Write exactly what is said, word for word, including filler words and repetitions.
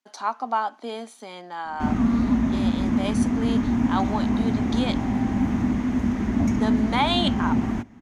talk about this, and uh, and, and basically I want you to get the main